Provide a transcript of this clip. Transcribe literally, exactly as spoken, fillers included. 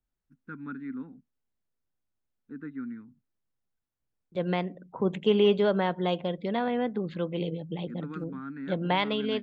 जब मर्जी लो, लेते क्यों नहीं हो? जब मैं खुद के लिए जो मैं अप्लाई करती हूँ ना, वही मैं दूसरों के लिए भी अप्लाई ये तो करती बस हूँ। बहाने हैं जब मैं नहीं ले तुम्हारे।